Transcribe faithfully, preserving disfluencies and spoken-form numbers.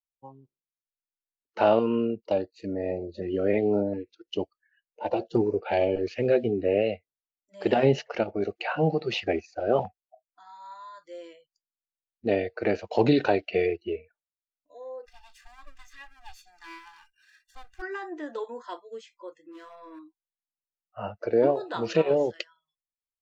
어, 다음 달쯤에 이제 여행을 저쪽 바다 쪽으로 갈 생각인데, 네. 그다인스크라고 이렇게 항구 도시가 있어요. 아, 네. 네, 그래서 거길 갈 계획이에요. 어, 되게 좋은 데 살고 계신다. 저 폴란드 너무 가보고 싶거든요. 아, 한 그래요? 번도 안 오세요. 가봤어요.